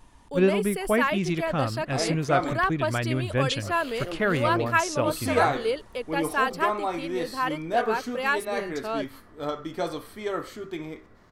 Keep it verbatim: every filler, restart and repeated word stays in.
But it'll be quite easy to come as soon as I've completed my new invention for carrying one's self. You know. When you hold a gun like this, you never shoot the inactives uh, because of fear of shooting